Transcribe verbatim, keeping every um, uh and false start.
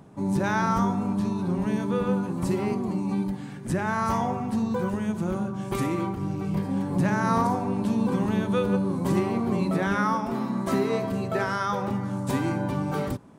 Down to the river, take me. Down to the river, take me. Down to the river, take me down, take me down.